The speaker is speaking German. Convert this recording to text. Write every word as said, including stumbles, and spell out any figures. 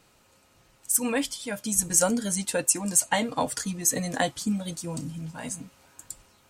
So möchte ich auf diese besondere Situation des Almauftriebes in den alpinen Regionen hinweisen.